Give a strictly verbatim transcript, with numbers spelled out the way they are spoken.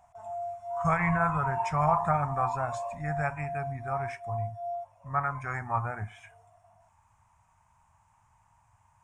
کاری نداره، چهار تا اندازه است، یه دقیقه بیدارش کنیم. منم جای مادرش.